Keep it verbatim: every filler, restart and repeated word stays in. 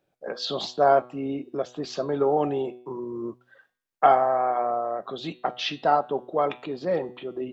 eh, sono stati la stessa Meloni mh, ha così ha citato qualche esempio dei